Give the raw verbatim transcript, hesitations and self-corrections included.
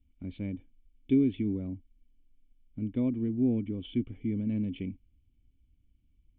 I said. Do as you will, and God reward your superhuman energy.